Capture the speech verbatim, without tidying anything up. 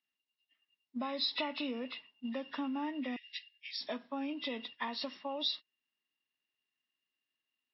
By statute, the Commandant is appointed as a force